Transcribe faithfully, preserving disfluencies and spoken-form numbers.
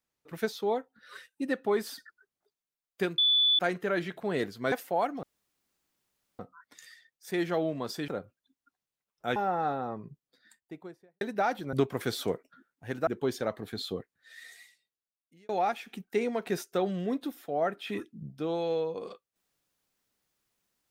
professor e depois tentar interagir com eles. Mas de forma, seja uma, seja a, tem que conhecer a realidade, né, do professor. A realidade depois será professor. E eu acho que tem uma questão muito forte do